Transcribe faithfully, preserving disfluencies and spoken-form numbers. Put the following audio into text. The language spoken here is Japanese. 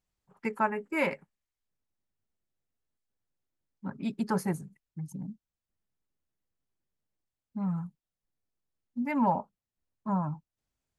ってかれて、まあ、い意図せずですね。うん。でも、うん。